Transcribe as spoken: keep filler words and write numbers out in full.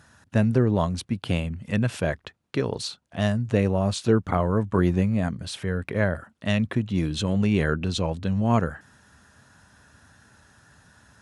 Then their lungs became, in effect, gills, and they lost their power of breathing atmospheric air and could use only air dissolved in water.